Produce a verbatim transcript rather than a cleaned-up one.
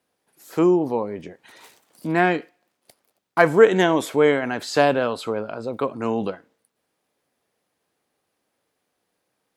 Full Voyager. Now, I've written elsewhere and I've said elsewhere that as I've gotten older,